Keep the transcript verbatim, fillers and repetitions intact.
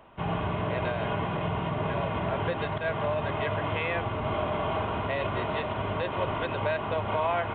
And uh, you know, I've been to several other different camps, and it just this one's been the best so far.